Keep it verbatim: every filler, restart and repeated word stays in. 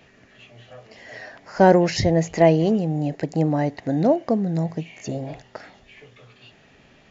Хорошее настроение мне поднимает много-много денег.